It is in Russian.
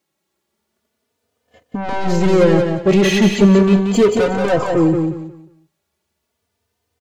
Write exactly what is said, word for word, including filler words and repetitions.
Ну зря решительно не те-то нахуй.